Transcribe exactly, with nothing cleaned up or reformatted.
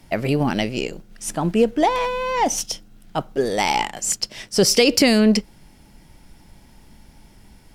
every one of you. It's going to be a blast, a blast. So stay tuned.